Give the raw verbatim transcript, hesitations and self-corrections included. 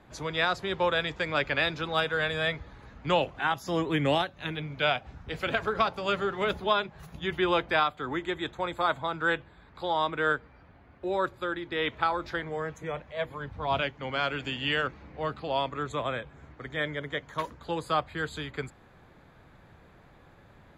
So when you ask me about anything like an engine light or anything, no, absolutely not. And, and uh, if it ever got delivered with one, you'd be looked after. We give you a twenty-five hundred kilometer or thirty day powertrain warranty on every product, no matter the year or kilometers on it. But again, gonna get co close up here so you can